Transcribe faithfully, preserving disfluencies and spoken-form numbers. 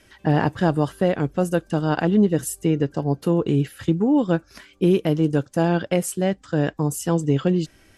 euh, après avoir fait un postdoctorat à l'Université de Toronto et Fribourg, et elle est docteure ès lettres en sciences des religions